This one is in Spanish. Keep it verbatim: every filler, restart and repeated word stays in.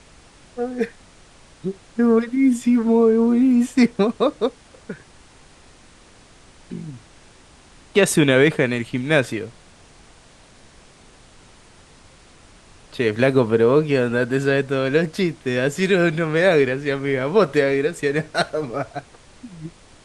Es buenísimo, es buenísimo. ¿Qué hace una abeja en el gimnasio? Che, flaco, pero vos qué onda, te sabes todos los chistes. Así no, no me da gracia, amiga. Vos te da gracia nada más.